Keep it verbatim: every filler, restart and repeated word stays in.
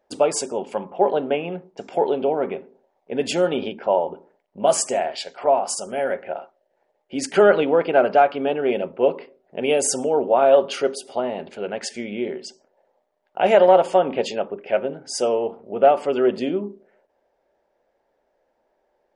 bicycled from Portland, Maine to Portland, Oregon, in a journey he called Mustache Across America. He's currently working on a documentary and a book, and he has some more wild trips planned for the next few years. I had a lot of fun catching up with Kevin, so without further ado,